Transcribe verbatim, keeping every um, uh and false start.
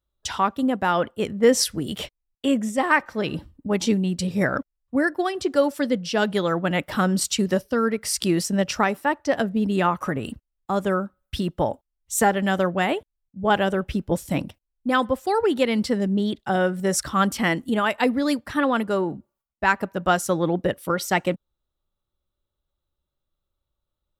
talking about it this week. Exactly what you need to hear. We're going to go for the jugular when it comes to the third excuse in the trifecta of mediocrity: other people. Said another way, what other people think. Now, before we get into the meat of this content, you know, I, I really kind of want to go back up the bus a little bit for a second.